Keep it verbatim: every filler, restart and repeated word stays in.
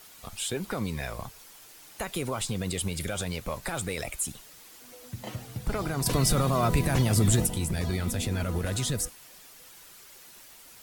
Szybko minęło. Takie właśnie będziesz mieć wrażenie po każdej lekcji. Program sponsorowała piekarnia Zubrzyckiej, znajdująca się na rogu Radziszewskiego.